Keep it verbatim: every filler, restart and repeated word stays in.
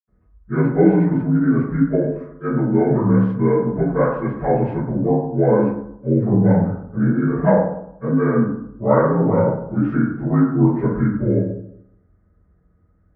You know, Moses was leading his people in the wilderness. The, the book of Exodus tells us that the work was overwhelming, and he needed help. And then, right in a row, we see three groups of people